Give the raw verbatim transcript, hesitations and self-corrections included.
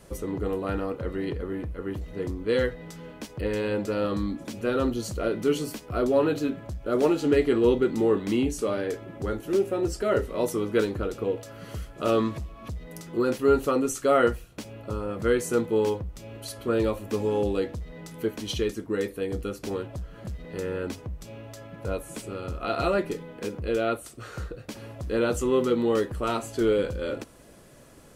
So I'm gonna line out every every everything there, and um, then I'm just I, there's just I wanted to I wanted to make it a little bit more me, so I went through and found the scarf. Also, it was getting kind of cold. Um, went through and found the scarf. Uh, very simple, just playing off of the whole like Fifty Shades of Grey thing at this point, and that's uh, I, I like it. It, it adds it adds a little bit more class to it. Uh,